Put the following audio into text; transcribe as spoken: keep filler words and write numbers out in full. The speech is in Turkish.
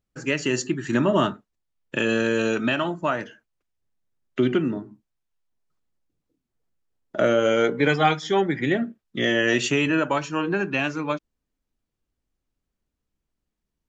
Gerçi eski bir film ama e, Man on Fire. Duydun mu? E, Biraz aksiyon bir film. E, şeyde de başrolünde de Denzel